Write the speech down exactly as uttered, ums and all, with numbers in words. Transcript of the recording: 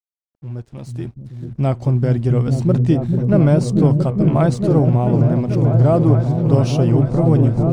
umetnosti. Nakon Bergerove smrti, na mesto kapelmajstora u malom nemačkom gradu došao je upravo njegov